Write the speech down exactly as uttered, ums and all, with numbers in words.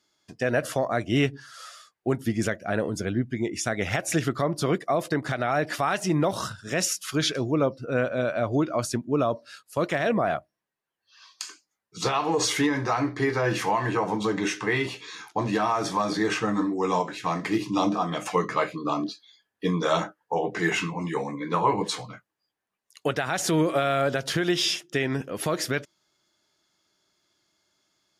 der Netfonds A G und wie gesagt, einer unserer Lieblinge. Ich sage herzlich willkommen zurück auf dem Kanal, quasi noch restfrisch erholt, äh, erholt aus dem Urlaub, Volker Hellmeier. Servus, vielen Dank, Peter. Ich freue mich auf unser Gespräch. Und ja, es war sehr schön im Urlaub. Ich war in Griechenland, einem erfolgreichen Land in der Europäischen Union, in der Eurozone. Und da hast du äh, natürlich den Volkswirt